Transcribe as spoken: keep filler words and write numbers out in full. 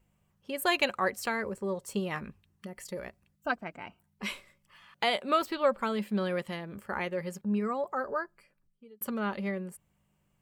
He's like an art star with a little T M next to it. Fuck that guy. uh, most people are probably familiar with him for either his mural artwork. He did some of that here in